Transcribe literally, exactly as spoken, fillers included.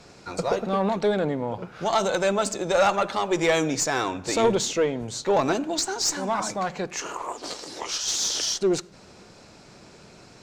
Sounds like. No, I'm not doing anymore. What other? There must. That can't be the only sound. That Soda you... streams. Go on then. What's that sound well, that's like? That's like a. There was